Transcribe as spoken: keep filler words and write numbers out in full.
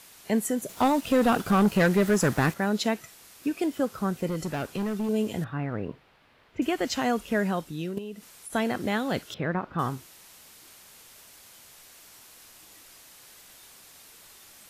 And since all Care dot com caregivers are background checked, you can feel confident about interviewing and hiring. To get the child care help you need, sign up now at Care dot com.